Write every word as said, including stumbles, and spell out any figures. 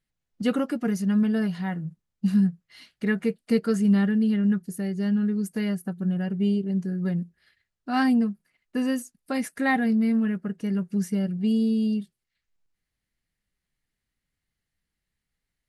Yo creo que por eso no me lo dejaron. Creo que, que cocinaron y dijeron, no, pues a ella no le gusta y hasta poner a hervir, entonces bueno, ay no. Entonces, pues claro, ahí me demoré porque lo puse a hervir.